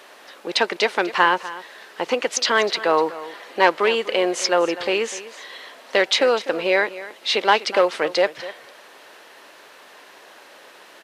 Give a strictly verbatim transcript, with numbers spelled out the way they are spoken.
We took a different path. I think it's time to go. Now breathe in slowly, please. There are two of them here. She'd like to go for a dip.